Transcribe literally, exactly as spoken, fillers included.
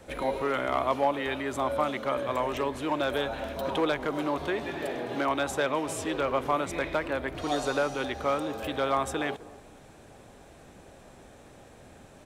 puis qu'on peut avoir les, les enfants à l'école. Alors aujourd'hui, on avait plutôt la communauté, mais on essaiera aussi de refaire le spectacle avec tous les élèves de l'école et puis de lancer l'information.